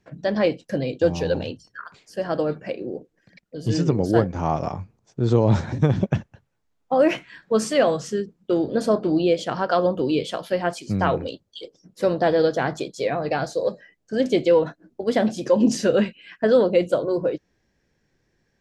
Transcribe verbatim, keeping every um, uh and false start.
但他也可能也就觉得没差，哦、所以他都会陪我。就是、你是怎么问他啦？是说哦，因为我室友是读那时候读夜校，他高中读夜校，所以他其实大我们一届、嗯，所以我们大家都叫他姐姐。然后我就跟他说，可是姐姐我我不想挤公车，还是我可以走路回去。